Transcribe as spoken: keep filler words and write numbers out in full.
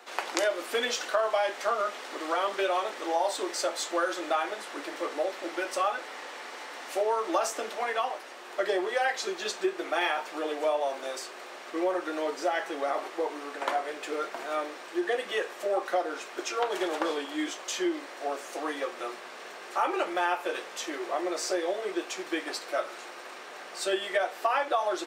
We have a finished carbide turner with a round bit on it that will also accept squares and diamonds. We can put multiple bits on it for less than twenty dollars. Okay, we actually just did the math really well on this. We wanted to know exactly what we were going to have into it. Um, you're going to get four cutters, but you're only going to really use two or three of them. I'm going to math it at two. I'm going to say only the two biggest cutters. So you got five dollars a